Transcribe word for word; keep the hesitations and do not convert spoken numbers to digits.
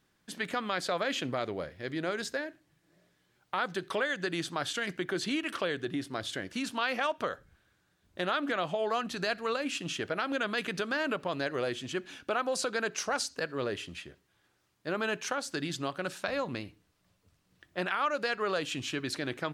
It's become my salvation, by the way. Have you noticed that? I've declared that he's my strength because he declared that he's my strength. He's my helper. And I'm going to hold on to that relationship. And I'm going to make a demand upon that relationship. But I'm also going to trust that relationship. And I'm going to trust that he's not going to fail me. And out of that relationship is going to come